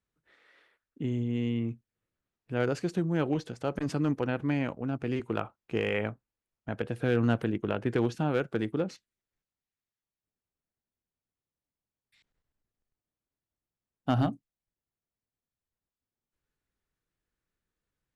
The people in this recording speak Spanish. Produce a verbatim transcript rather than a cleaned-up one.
Y la verdad es que estoy muy a gusto. Estaba pensando en ponerme una película, que me apetece ver una película. ¿A ti te gusta ver películas? Ajá.